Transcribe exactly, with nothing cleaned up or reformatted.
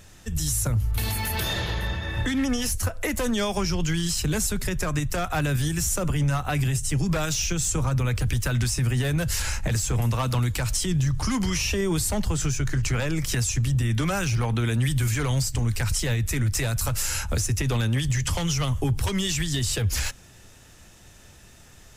dix. Une ministre est à Niort aujourd'hui. La secrétaire d'État à la ville, Sabrina Agresti-Roubache, sera dans la capitale de Sévrienne. Elle se rendra dans le quartier du Clou-Boucher, au centre socioculturel qui a subi des dommages lors de la nuit de violence dont le quartier a été le théâtre. C'était dans la nuit du trente juin au premier juillet.